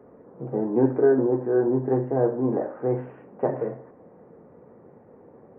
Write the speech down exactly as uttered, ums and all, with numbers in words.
Okay, neutral, neutral, neutral charge mean like fresh charge. Eh?